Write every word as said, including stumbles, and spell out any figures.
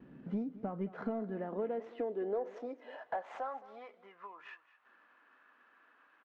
par des trains de la relation de Nancy à Saint-Dié-des-Vosges.